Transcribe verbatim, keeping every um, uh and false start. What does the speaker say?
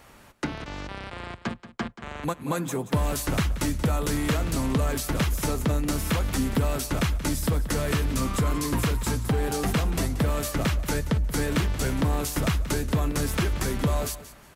Manđo pasta, italiano lifestyle, sad zna nas svaki gazda i svaka jednočanica, četvero znamen kasta, Fe, Felipe Massa, P dvanaest je preglasno.